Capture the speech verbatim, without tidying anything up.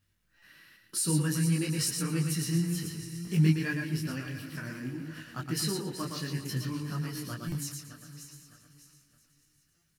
Jsou mezi nimi i stromy cizinci, imigranti z dalekých krajů, a ty jsou opatřeny cedulkami s latinským.